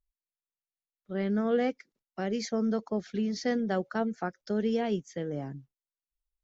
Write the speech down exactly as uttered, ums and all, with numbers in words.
Renaultek Paris ondoko Flinsen daukan faktoria itzelean.